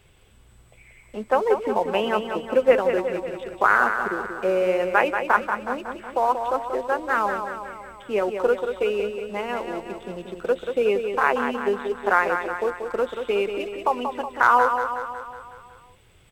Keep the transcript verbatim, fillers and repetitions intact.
Então, nesse momento, para o verão dois mil e vinte e quatro, é, vai estar muito forte o artesanal, que é o crochê, né, o biquíni de crochê, saídas de praia de crochê, principalmente a calça